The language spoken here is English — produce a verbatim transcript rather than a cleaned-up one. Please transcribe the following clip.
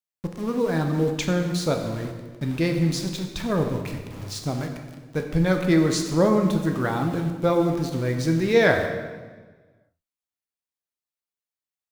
But the little animal turned suddenly and gave him such a terrible kick in the stomach that Pinocchio was thrown to the ground and fell with his legs in the air.